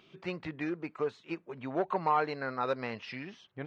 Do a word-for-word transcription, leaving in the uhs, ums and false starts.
thing to do because it, when you walk a mile in another man's shoes, you're